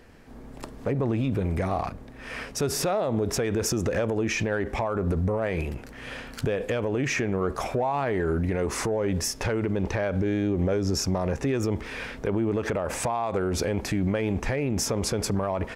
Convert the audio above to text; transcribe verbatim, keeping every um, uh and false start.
They believe in God. So some would say this is the evolutionary part of the brain, that evolution required, you know, Freud's totem and taboo and Moses' monotheism, that we would look at our fathers and to maintain some sense of morality.